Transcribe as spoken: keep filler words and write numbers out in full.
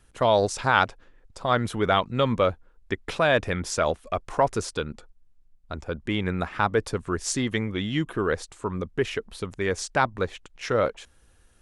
Charles had, times without number, declared himself a Protestant, and had been in the habit of receiving the Eucharist from the bishops of the established church.